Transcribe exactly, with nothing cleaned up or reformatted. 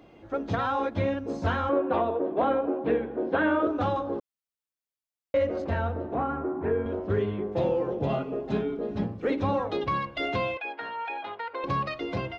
From Chowagin, sound off, one, two, sound off. It's count, one, two, three, four, one, two, three, four.